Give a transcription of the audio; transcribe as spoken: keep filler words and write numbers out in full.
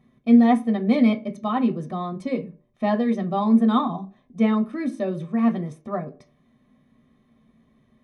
In less than a minute, its body was gone too, feathers and bones and all, down Crusoe's ravenous throat.